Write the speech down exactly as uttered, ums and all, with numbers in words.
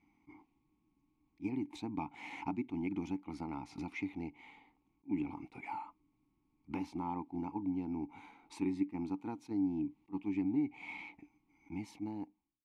Je-li třeba, aby to někdo řekl za nás, za všechny, udělám to já. Bez nároku na odměnu, s rizikem zatracení, protože my, my jsme